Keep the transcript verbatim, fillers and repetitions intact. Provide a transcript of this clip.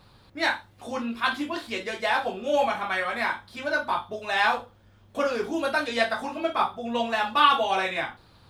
เนี่ยคุณพันทิปก็เขียนเยอะแยะผมโง่มาทำไมวะเนี่ยคิดว่าจะปรับปรุงแล้วคนอื่นพูดมาตั้งเยอะแยะแต่คุณก็ไม่ปรับปรุงโรงแรมบ้าบออะไรเนี่ย